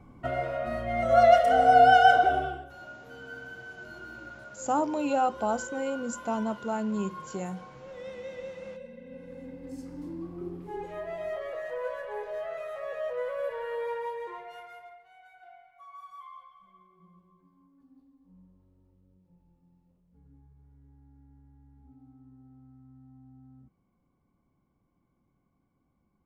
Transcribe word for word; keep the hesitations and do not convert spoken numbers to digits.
Самые опасные места на планете.